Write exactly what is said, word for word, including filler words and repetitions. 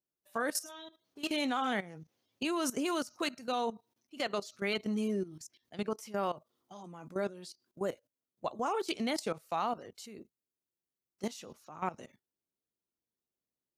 First time, he didn't honor him. He was he was quick to go. He got to go spread the news. Let me go tell all my brothers what. Why, why would you? And that's your father too. That's your father.